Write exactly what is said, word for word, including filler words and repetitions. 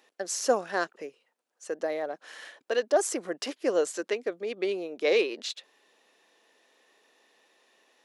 I'm so happy, said Diana. But it does seem ridiculous to think of me being engaged.